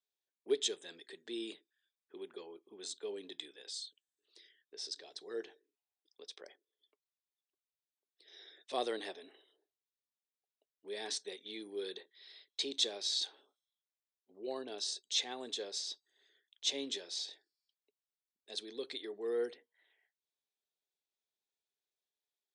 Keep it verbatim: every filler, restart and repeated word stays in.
which of them it could be who would go, who was going to do this. This is God's word. Let's pray. Father in heaven, we ask that you would teach us, warn us, challenge us, change us as we look at your word,